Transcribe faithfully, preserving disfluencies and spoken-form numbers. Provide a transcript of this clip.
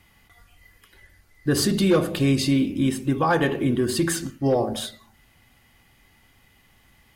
The City of Casey is divided into six wards.